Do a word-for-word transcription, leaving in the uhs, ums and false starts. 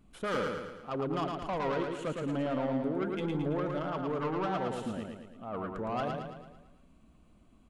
Sir, I would not tolerate such a man on board any more than I would a rattlesnake, I replied.